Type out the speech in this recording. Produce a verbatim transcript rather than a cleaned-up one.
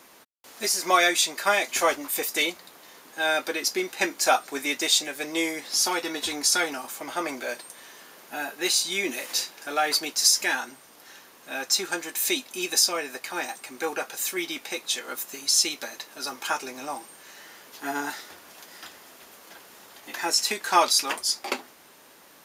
This is my Ocean Kayak Trident fifteen, uh, but it's been pimped up with the addition of a new side imaging sonar from Humminbird. Uh, this unit allows me to scan uh, two hundred feet either side of the kayak and build up a three D picture of the seabed as I'm paddling along. Uh, it has two card slots,